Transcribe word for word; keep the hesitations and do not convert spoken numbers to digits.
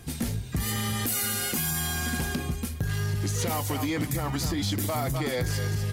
It's time for the End of Conversation podcast.